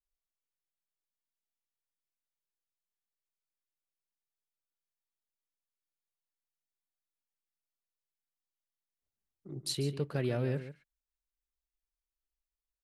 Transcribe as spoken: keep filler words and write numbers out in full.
Sí, tocaría ver.